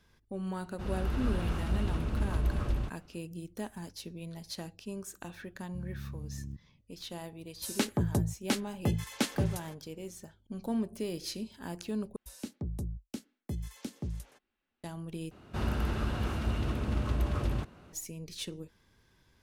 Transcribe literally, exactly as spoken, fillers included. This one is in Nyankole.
Omu mwaka gwa rukumi rwenda na mukaaga akeegaita aha kibiina kya King's African Rifles ekyabaire kiri ahansi y'amahe g'Abangyereza nk'omuteeki atyo nikwe kyamureeta asindikirwe